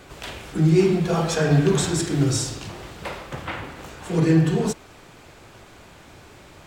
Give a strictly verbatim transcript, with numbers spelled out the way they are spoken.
und jeden Tag seinen Luxus genoss. Vor dem Tor